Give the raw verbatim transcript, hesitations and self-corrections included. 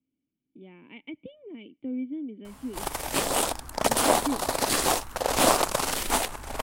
Yeah, I, I think like tourism is a huge, a huge